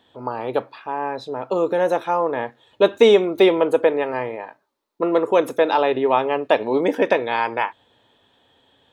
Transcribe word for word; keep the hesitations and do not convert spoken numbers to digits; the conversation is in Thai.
ไม้กับผ้าใช่ไหมเออก็น่าจะเข้านะแล้วธีมธีมมันจะเป็นยังไงอ่ะมันมันควรจะเป็นอะไรดีวะงานแต่งมุ้ยไม่เคยแต่งงานอ่ะ